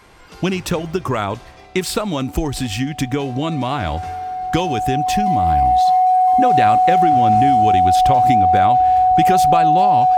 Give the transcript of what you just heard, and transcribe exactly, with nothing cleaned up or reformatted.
when he told the crowd, "If someone forces you to go one mile, go with them two miles." No doubt everyone knew what he was talking about, because by law,